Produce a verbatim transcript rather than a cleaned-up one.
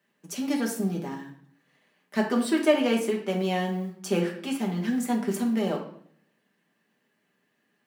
챙겨줬습니다. 가끔 술자리가 있을 때면 제 흑기사는 항상 그 선배였고